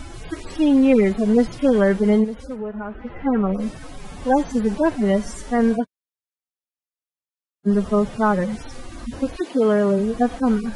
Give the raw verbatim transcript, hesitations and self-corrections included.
Fifteen years had Miss Taylor been in Mister Woodhouse's family. Less as a governess than a of both daughters, particularly of Emma.